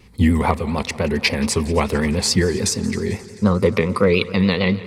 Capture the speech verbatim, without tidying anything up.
you have a much better chance of weathering a serious injury. No, they've been great. And then I